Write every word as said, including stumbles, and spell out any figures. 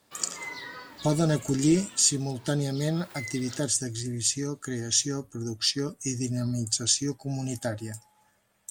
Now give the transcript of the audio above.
Poden acollir simultàniament activitats d'exhibició, creació, producció i dinamització comunitària.